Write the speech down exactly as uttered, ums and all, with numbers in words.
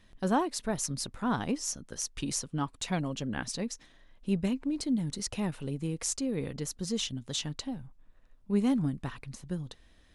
As I expressed some surprise at this piece of nocturnal gymnastics, he begged me to notice carefully the exterior disposition of the chateau. We then went back into the building.